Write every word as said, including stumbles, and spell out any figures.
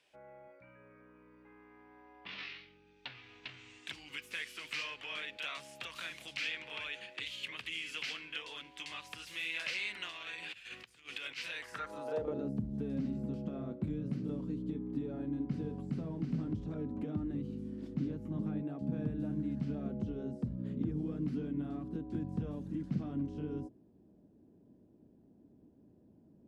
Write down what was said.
Du willst Text und Flow, Boy, das ist doch kein Problem, Boy. Ich mach diese Runde und du machst es mir ja eh neu. Zu deinem Text sagst du selber, dass der nicht so stark ist. Doch ich geb dir einen Tipp, Sound puncht halt gar nicht. Jetzt noch ein Appell an die Judges. Ihr Hurensöhne, achtet bitte auf die Punches.